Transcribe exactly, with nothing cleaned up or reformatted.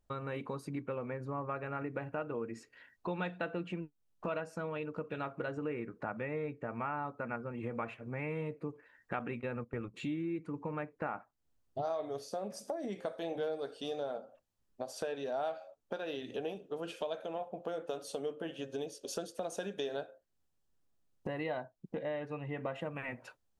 ano e conseguir pelo menos uma vaga na Libertadores. Como é que tá teu time de coração aí no Campeonato Brasileiro? Tá bem? Tá mal? Tá na zona de rebaixamento? Tá brigando pelo título? Como é que tá? Ah, o meu Santos tá aí, capengando aqui na, na Série A. Peraí, eu nem, eu vou te falar que eu não acompanho tanto, sou meio perdido. Nem, o Santos tá na Série B, né? Série A, é zona de rebaixamento.